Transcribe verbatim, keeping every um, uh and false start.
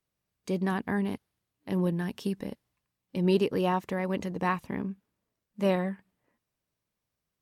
did not earn it, and would not keep it. Immediately after, I went to the bathroom. There,